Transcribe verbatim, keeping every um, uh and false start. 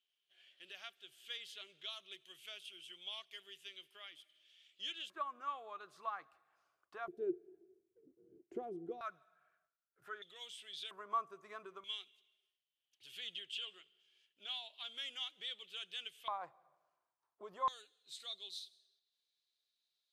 and to have to face ungodly professors who mock everything of Christ. You just don't know what it's like to have to trust God for your groceries every month at the end of the month, to feed your children. No, I may not be able to identify with your struggles,